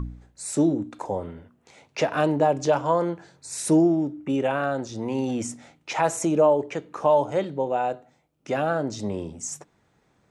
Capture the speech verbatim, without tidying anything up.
سود کن که اندر جهان سود بی رنج نیست. کسی را که کاهل بود گنج نیست.